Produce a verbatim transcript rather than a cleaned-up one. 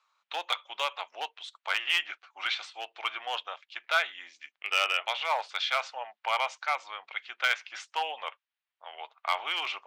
кто-то куда-то в отпуск поедет, уже сейчас вот вроде можно в Китай ездить. Да-да. Пожалуйста, сейчас вам порассказываем про китайский стоунер, вот, а вы уже